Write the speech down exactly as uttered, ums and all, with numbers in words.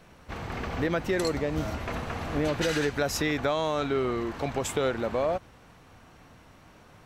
Les matières organiques, on est en train de les placer dans le composteur là-bas.